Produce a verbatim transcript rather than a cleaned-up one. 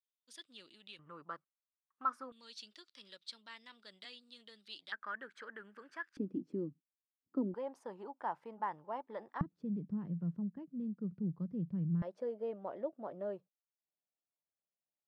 Rất nhiều ưu điểm nổi bật. Mặc dù mới chính thức thành lập trong ba năm gần đây nhưng đơn vị đã có được chỗ đứng vững chắc trên thị trường. Cổng game sở hữu cả phiên bản web lẫn app trên điện thoại và phong cách nên cược thủ có thể thoải mái chơi game mọi lúc mọi nơi.